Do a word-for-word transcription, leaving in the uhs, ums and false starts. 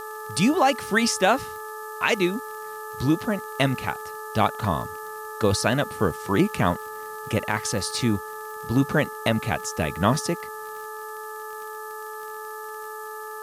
Do you like free stuff? I do. blueprint m cat dot com. Go sign up for a free account, get access to Blueprint MCAT's diagnostic,